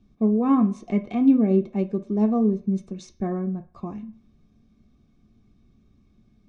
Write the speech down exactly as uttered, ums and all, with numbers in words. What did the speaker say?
For once, at any rate, I could level with Mister Sparrow McCoy.